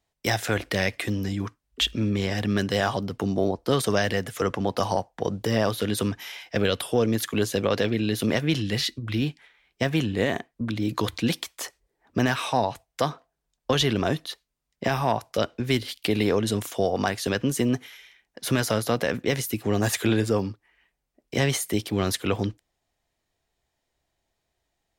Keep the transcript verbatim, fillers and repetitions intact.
jeg følte jeg kunne gjort mer med det jeg hadde på en måte, og så var jeg redd for å på en måte ha på det, og så liksom, jeg ville at håret mitt skulle se bra ut, jeg ville liksom, jeg ville bli, jeg ville bli godt likt, men jeg hatet å skille meg ut. Jeg hatet virkelig å liksom få oppmerksomheten, siden, som jeg sa i stad, jeg, jeg visste ikke hvordan jeg skulle liksom, jeg visste ikke hvordan jeg skulle håndtere